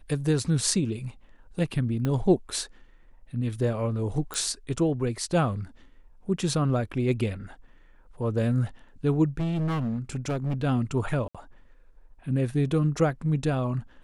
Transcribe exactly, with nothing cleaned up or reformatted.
If there's no ceiling, there can be no hooks, and if there are no hooks, it all breaks down, which is unlikely again, for then there would be none to drag me down to hell, and if they don't drag me down,